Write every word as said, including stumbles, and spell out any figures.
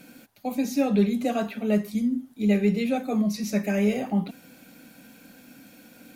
Professeur de littérature latine, il avait déjà commencé sa carrière en tant